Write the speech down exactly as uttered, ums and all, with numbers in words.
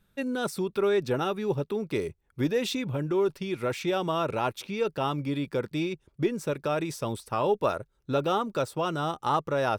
ના સૂત્રોએ જણાવ્યું હતું કે, વિદેશી ભંડોળથી રશિયામાં રાજકીય કામગીરી કરતી, બિનસરકારી સંસ્થાઓ પર, લગામ કસવાના આ પ્રયાસ